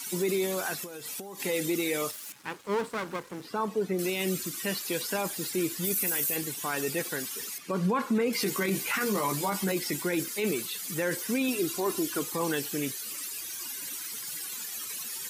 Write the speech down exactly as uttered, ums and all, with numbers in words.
video as well as four K video. And also I've got some samples in the end to test yourself to see if you can identify the differences. But what makes a great camera and what makes a great image? There are three important components we need.